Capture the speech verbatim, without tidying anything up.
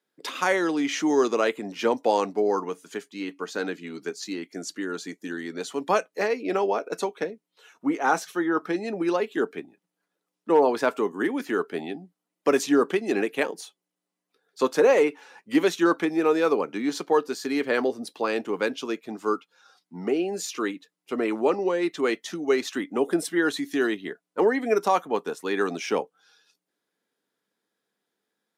entirely sure that I can jump on board with the fifty-eight percent of you that see a conspiracy theory in this one. But hey, you know what? It's okay. We ask for your opinion. We like your opinion. You don't always have to agree with your opinion, but it's your opinion and it counts. So today, give us your opinion on the other one. Do you support the City of Hamilton's plan to eventually convert Main Street from a one-way to a two-way street? No conspiracy theory here. And we're even going to talk about this later in the show.